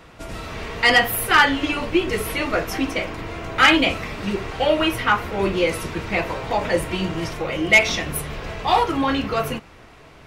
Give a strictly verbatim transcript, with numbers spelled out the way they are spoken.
And as Salio B. De Silva tweeted, I N E C, you always have four years to prepare for corpus being used for elections. All the money gotten